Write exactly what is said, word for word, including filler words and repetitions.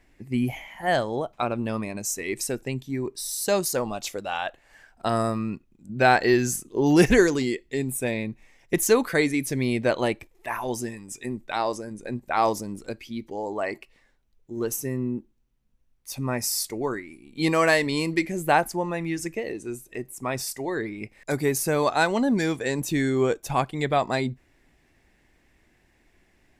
the hell out of No Man is Safe. So thank you so, so much for that. Um, that is literally insane. It's so crazy to me that like thousands and thousands and thousands of people like listen to my story. You know what I mean? Because that's what my music is, is it's my story. Okay, so I want to move into talking about my